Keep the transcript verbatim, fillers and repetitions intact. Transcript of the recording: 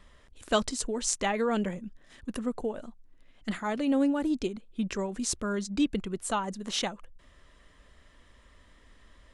He felt his horse stagger under him with the recoil, and hardly knowing what he did, he drove his spurs deep into its sides with a shout.